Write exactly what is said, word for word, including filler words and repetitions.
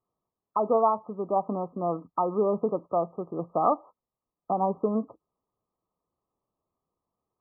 I go back to the definition of, I really think it starts with yourself. And I think